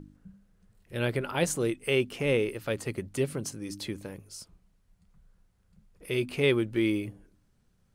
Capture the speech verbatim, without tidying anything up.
And I can isolate A K if I take a difference of these two things. A K would be